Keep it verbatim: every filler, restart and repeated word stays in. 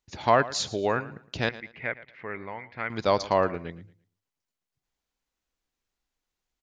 hartshorn can be kept for a long time without hardening.